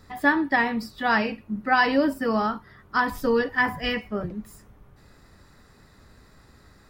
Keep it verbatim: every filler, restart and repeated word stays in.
Sometimes dried bryozoa are sold as air ferns.